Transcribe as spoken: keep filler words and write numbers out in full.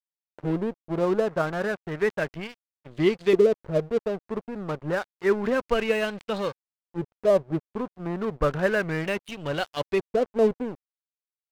खोलीत पुरवल्या जाणाऱ्या सेवेसाठी वेगवेगळ्या खाद्य संस्कृतींमधल्या एवढ्या पर्यायांसह इतका विस्तृत मेनू बघायला मिळण्याची मला अपेक्षाच नव्हती.